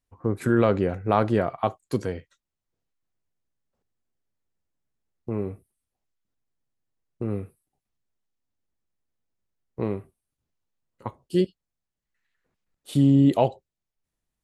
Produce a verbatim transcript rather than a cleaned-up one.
그 귤락이야. 락이야. 악도 돼. 응, 응, 응. 악기? 기억.